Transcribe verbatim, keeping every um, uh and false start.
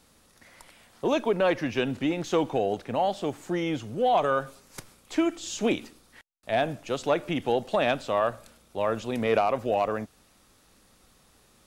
The liquid nitrogen, being so cold, can also freeze water toot sweet. And just like people, plants are largely made out of water.